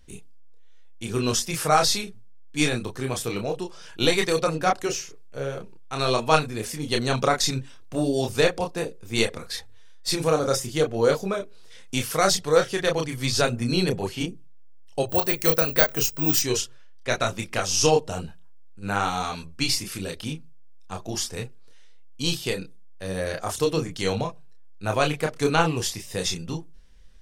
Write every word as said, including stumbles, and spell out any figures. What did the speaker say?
Η γνωστή φράση, πήρε το κρίμα στο λαιμό του, λέγεται όταν κάποιος ε, αναλαμβάνει την ευθύνη για μια πράξη που ουδέποτε διέπραξε. Σύμφωνα με τα στοιχεία που έχουμε, η φράση προέρχεται από τη Βυζαντινή εποχή, οπότε και όταν κάποιος πλούσιος καταδικαζόταν να μπει στη φυλακή, ακούστε, είχε ε, αυτό το δικαίωμα να βάλει κάποιον άλλο στη θέση του